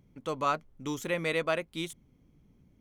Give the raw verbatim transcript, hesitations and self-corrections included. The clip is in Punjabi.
ਤੋਂ ਬਾਅਦ ਦੂਸਰੇ ਮੇਰੇ ਬਾਰੇ ਕੀ